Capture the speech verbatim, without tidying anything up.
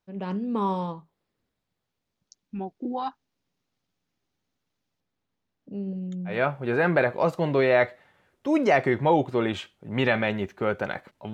Con đoán mò. Ma cua. Mm. Ja, hogy az emberek azt gondolják, tudják ők maguktól is, hogy mire mennyit költenek. A